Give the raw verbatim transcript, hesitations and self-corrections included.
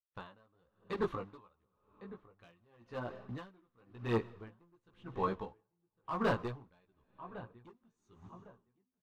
ഫാനാന്ന് എന്റെ ഫ്രണ്ട് പറഞ്ഞു. എന്റെ കഴിഞ്ഞ ആഴ്ച ഞാനൊരു ഫ്രണ്ടിന്റെ വെഡിങ് റിസപ്ഷന് പോയപ്പോ അവിടെ അദ്ദേഹം ഉണ്ടായിരുന്നു. അവിടെ അദ്ദേഹം